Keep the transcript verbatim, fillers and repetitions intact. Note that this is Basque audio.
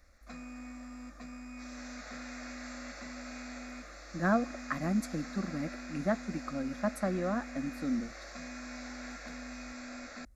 Gaur Arantxa Iturbek gidaturiko irratsaioa entzun dut.